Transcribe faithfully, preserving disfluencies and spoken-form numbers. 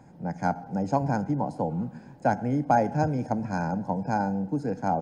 นะครับในช่องทางที่เหมาะสมจากนี้ไปถ้ามีคำถามของทางผู้สื่อข่าว